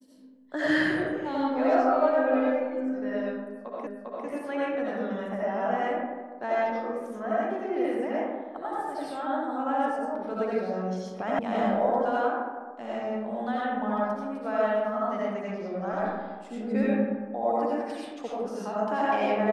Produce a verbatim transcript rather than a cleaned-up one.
Yo, ona böyle gitmedim. O, kı- o kısmına gitmedim mesela ve belki o kısmına gidebiliriz ve ama aslında şu an havalar soğuk. Burada da güzelmiş cidden. Yani orada e, onlar Mart'tan itibaren falan denize giriyorlar. Çünkü orada kış çok ısı. Hatta evler